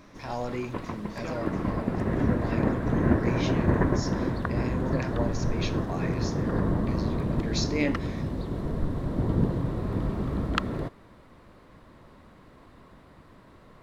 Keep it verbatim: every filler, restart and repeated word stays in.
Palette as our underlying ratios, and we're going to have a lot of spatial bias there, because you can understand